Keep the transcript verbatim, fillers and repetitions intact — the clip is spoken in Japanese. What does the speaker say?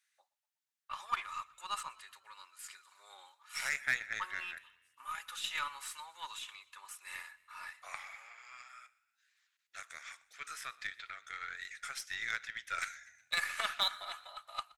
青森が八甲田山っていうところなんですけれども、はいはいはいはい、はい、毎年あのスノーボードしに行ってますね。はい。ああ、なんか八甲田山っていうとなんかかつて映画で見た